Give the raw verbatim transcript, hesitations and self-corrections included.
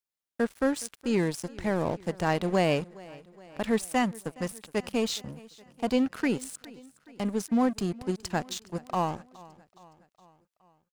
Her first fears of peril had died away, but her sense of mystification had increased and was more deeply touched with awe.